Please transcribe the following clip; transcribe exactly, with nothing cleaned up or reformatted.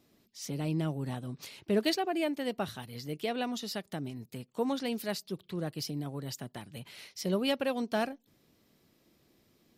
será inaugurado. ¿Pero qué es la variante de Pajares? ¿De qué hablamos exactamente? ¿Cómo es la infraestructura que se inaugura esta tarde? Se lo voy a preguntar